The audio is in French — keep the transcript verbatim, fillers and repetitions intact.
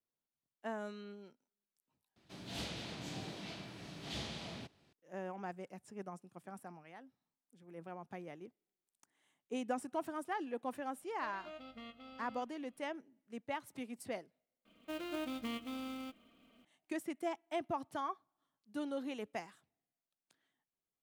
Euh, euh, on m'avait attirée dans une conférence à Montréal. Je ne voulais vraiment pas y aller. Et dans cette conférence-là, le conférencier a, a abordé le thème des pères spirituels. Que c'était important d'honorer les pères.